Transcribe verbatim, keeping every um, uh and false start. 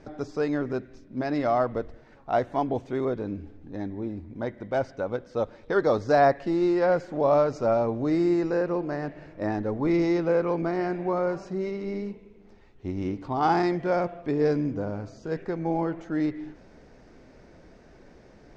The singer that many are, but I fumble through it and, and we make the best of it. So here we go. Zacchaeus was a wee little man, and a wee little man was he. He climbed up in the sycamore tree.